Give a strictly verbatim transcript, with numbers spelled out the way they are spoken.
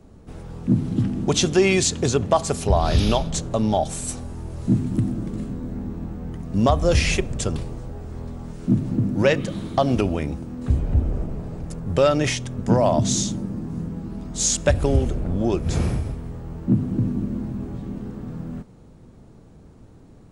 Which of these is a butterfly, not a moth? Mother Shipton, red underwing, burnished brass, speckled wood.